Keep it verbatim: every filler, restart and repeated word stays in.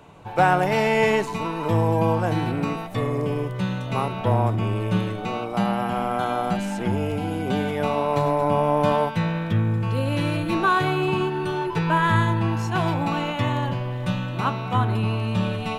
Valleys rolling through my bonny lassie, oh. Do you mind the band so well, my bonny